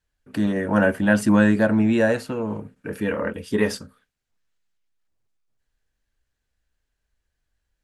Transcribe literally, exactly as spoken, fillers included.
Que, bueno, al final si voy a dedicar mi vida a eso, prefiero elegir eso.